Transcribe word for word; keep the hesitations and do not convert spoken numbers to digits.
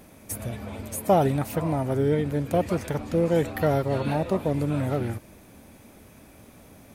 Stalin affermava di aver inventato il trattore e il carro armato quando non era vero.